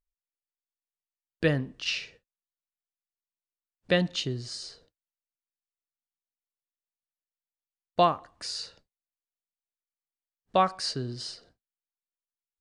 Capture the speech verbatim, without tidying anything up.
bench, benches, box, boxes,